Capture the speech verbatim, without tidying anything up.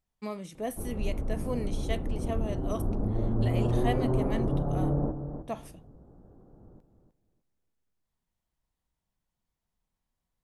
هما مش بس بيكتفوا ان الشكل شبه الاصل، لا الخامة كمان بتبقى تحفة.